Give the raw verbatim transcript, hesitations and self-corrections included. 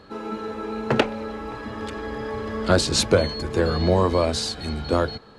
I suspect that there are more of us in the dark.